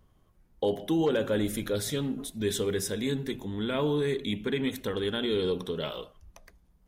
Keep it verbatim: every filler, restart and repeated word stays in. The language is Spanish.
Obtuvo la calificación de sobresaliente cum laude y premio extraordinario de doctorado.